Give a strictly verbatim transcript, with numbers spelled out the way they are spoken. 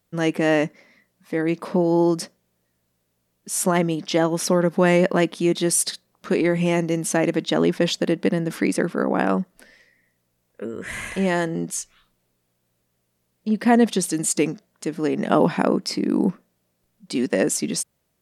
like a very cold, slimy gel sort of way. Like you just put your hand inside of a jellyfish that had been in the freezer for a while. Oof. And you kind of just instinctively know how to do this. You just